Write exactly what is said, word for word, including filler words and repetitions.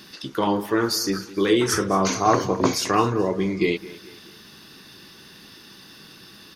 The conference still plays about half of its round-robin games.